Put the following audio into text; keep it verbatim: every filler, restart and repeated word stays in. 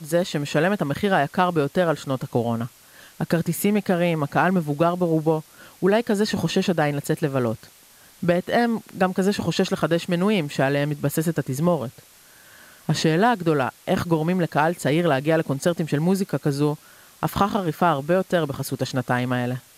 זה שמשלם את המחיר היקר ביותר על שנות הקורונה. הכרטיסים יקרים, הקהל מבוגר ברובו, אולי כזה שחושש עדיין לצאת לבלות. בהתאם, גם כזה שחושש לחדש מנויים שעליהם מתבססת התזמורת. השאלה הגדולה, איך גורמים לקהל צעיר להגיע לקונצרטים של מוזיקה כזו, הפכה חריפה הרבה יותר בחסות השנתיים האלה.